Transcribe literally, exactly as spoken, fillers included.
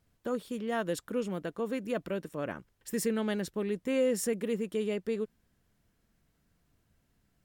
χιλιάδες κρούσματα COVID για πρώτη φορά. Στις Ηνωμένες Πολιτείες εγκρίθηκε για επίγουσα